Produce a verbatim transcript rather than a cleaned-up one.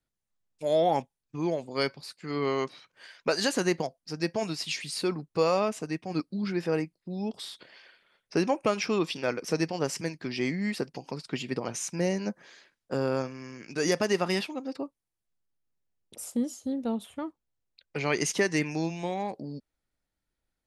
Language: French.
Oh, un peu en vrai, parce que euh, bah déjà ça dépend. Ça dépend de si je suis seul ou pas, ça dépend de où je vais faire les courses, ça dépend de plein de choses au final. Ça dépend de la semaine que j'ai eue, ça dépend quand est-ce que j'y vais dans la semaine. Euh... Y a pas des variations comme ça toi? Si, si, bien sûr. Genre est-ce qu'il y a des moments où